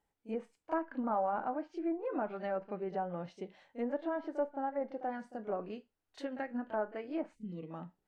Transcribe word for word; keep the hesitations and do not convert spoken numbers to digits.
jest tak mała, a właściwie nie ma żadnej odpowiedzialności. Więc zaczęłam się zastanawiać, czytając te blogi, czym tak naprawdę jest Nurma.